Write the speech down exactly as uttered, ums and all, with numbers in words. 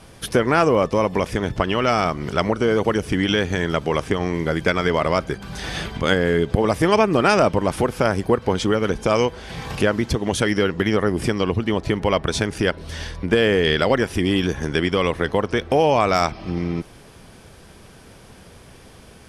Externado a toda la población española la muerte de dos guardias civiles en la población gaditana de Barbate. Eh, población abandonada por las fuerzas y cuerpos de seguridad del Estado, que han visto cómo se ha venido reduciendo en los últimos tiempos la presencia de la Guardia Civil debido a los recortes o a las... Mmm,